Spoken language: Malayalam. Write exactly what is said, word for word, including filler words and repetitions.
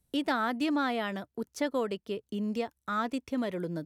ഇതാദ്യമായാണ് ഉച്ചകോടിക്ക് ഇന്ത്യ ആതിഥ്യമരുളുന്നത്.